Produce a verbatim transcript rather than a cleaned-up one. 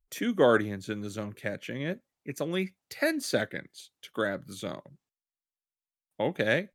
two Guardians in the zone catching it, it's only ten seconds to grab the zone. Okay.